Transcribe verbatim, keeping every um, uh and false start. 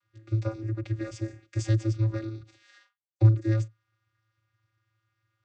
und dann über diverse Gesetzesnovellen und erst